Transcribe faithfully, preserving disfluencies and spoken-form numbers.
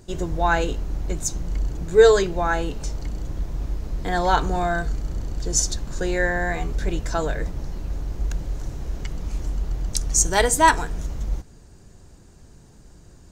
the white. It's really white and a lot more just clearer and pretty color. So that is that one.